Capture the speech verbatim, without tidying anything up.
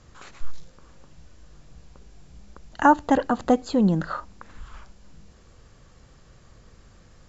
автор автотюнинг